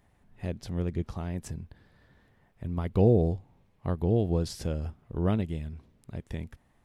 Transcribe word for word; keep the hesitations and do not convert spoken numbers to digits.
had some really good clients, and and my goal, our goal was to run again, I think.